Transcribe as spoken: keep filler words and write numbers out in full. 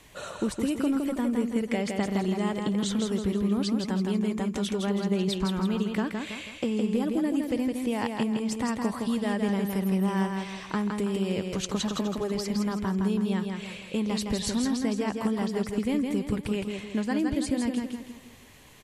Usted que conoce tan de cerca esta realidad, y no solo de Perú, ¿no?, sino también de tantos lugares de Hispanoamérica, eh, ¿ve alguna diferencia en esta acogida de la enfermedad ante pues, cosas como puede ser una pandemia en las personas de allá con las de Occidente? Porque nos da la impresión aquí